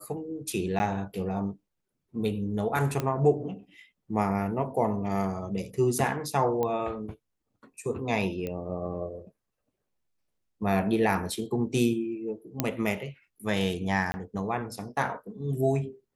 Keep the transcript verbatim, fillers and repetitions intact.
không chỉ là kiểu là mình nấu ăn cho no bụng ấy, mà nó còn là để thư giãn sau ờ, chuỗi ngày ờ, mà đi làm ở trên công ty cũng mệt mệt ấy, về nhà được nấu ăn sáng tạo cũng vui.